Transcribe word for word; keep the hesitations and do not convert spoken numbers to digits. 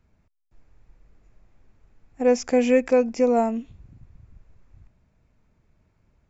расскажи как дела